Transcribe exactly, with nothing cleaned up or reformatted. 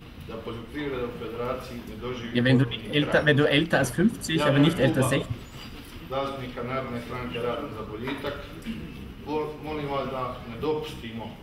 der Politik oder der Föderation doživi... Ja, wenn du, älter, wenn du älter als fünfzig, ja, aber nicht älter als sechzig... Zastupnika Narodne stranke rada za boljitak, molim vas da ne dopustimo